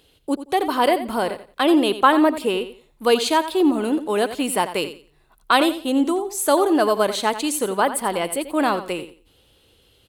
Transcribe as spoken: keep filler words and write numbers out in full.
उत्तर भारतभर आणि नेपाळमध्ये वैशाखी म्हणून ओळखली जाते आणि हिंदू सौर नववर्षाची सुरुवात झाल्याचे खुणावते.